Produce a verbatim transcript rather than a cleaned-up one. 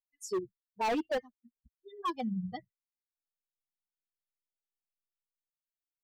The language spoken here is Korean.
그치. 나이 때 다 큰일 나겠는데?